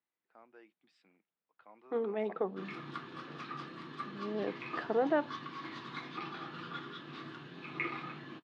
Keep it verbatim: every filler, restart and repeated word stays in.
Kanada'ya gitmişsin. Kanada'da Hı, Vancouver. Ee, Kanada